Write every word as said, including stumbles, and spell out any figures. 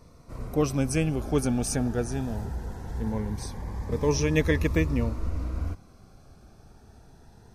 Кожны дзень выходзім у сем гадзінаў і молімся. Это уже некалькі тыдняў.